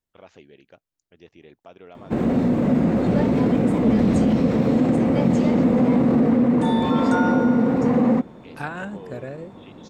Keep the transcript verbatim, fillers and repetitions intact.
raza ibérica. Es decir, el padre o la madre. Ah, caray. Sí,